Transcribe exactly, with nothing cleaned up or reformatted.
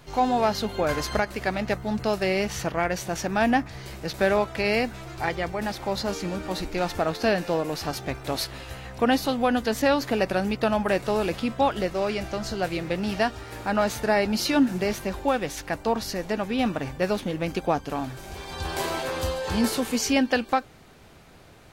¿Cómo va su jueves? Prácticamente a punto de cerrar esta semana. Espero que haya buenas cosas y muy positivas para usted en todos los aspectos. Con estos buenos deseos que le transmito a nombre de todo el equipo, le doy entonces la bienvenida a nuestra emisión de este jueves catorce de noviembre de dos mil veinticuatro. Insuficiente el pacto.